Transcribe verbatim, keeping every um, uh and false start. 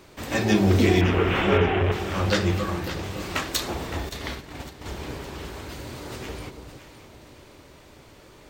and then we'll get into it. Uh, let me pray.